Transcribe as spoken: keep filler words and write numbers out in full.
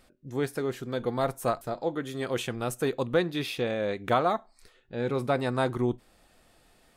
dwudziestego siódmego marca o godzinie osiemnastej odbędzie się gala rozdania nagród